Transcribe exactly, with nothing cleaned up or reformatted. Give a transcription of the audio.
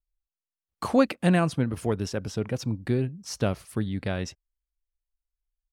Quick announcement before this episode. Got some good stuff for you guys.